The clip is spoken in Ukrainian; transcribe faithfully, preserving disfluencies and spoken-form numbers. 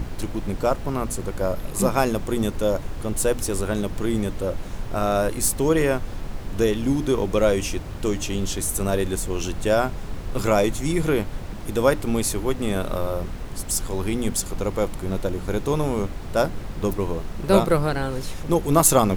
Трикутник Карпмана – це така загально прийнята концепція, загально прийнята е, історія, де люди, обираючи той чи інший сценарій для свого життя, грають в ігри. І давайте ми сьогодні е, з психологинею, психотерапевткою Наталією Харитоновою, та? Доброго. Доброго да? раночку. Ну, у нас ранок